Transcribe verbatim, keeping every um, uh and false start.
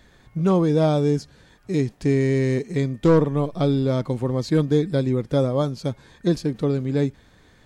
novedades este, en torno a la conformación de La Libertad Avanza, el sector de Milei